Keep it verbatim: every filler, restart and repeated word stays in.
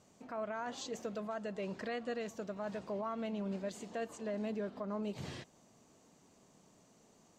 Ca oraș este o dovadă de încredere, este o dovadă că oamenii, universitățile, mediul economic